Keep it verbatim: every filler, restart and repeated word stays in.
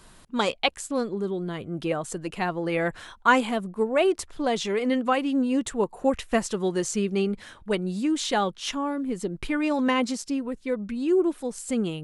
"My excellent little Nightingale," said the Cavalier, "I have great pleasure in inviting you to a court festival this evening, when you shall charm His Imperial Majesty with your beautiful singing.